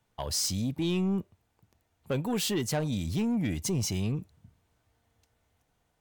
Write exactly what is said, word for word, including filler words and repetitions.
锡兵。本故事将以英语进行。